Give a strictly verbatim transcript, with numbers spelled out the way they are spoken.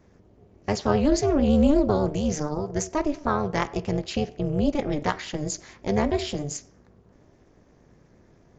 As for using renewable diesel, the study found that it can achieve immediate reductions in emissions.